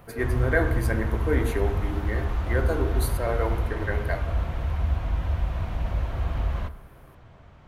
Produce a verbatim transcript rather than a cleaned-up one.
Z jednoręki zaniepokoił się pilnie i otarł usta rąbkiem rękawa.